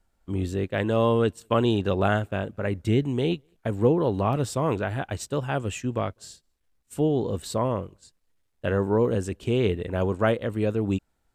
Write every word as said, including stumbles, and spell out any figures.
music. I know it's funny to laugh at, but I did make I wrote a lot of songs. I ha- I still have a shoebox full of songs that I wrote as a kid, and I would write every other week.